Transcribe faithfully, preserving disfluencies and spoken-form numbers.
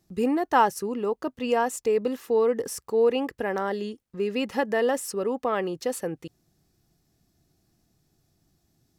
भिन्नतासु लोकप्रिया Stableford scoring प्रणाली, विविधदल स्वरूपाणि च सन्ति।